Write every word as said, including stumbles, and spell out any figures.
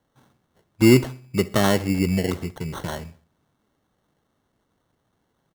Dit bepaalt hoe je morgen kunt zijn.